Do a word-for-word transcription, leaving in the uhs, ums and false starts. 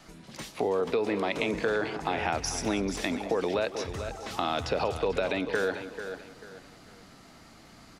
For building my anchor, I have slings and cordelette uh, to help build that anchor.